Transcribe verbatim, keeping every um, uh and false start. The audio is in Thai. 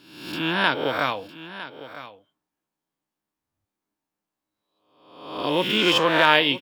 อ้าวเอารถพี่ไปชนยายอีก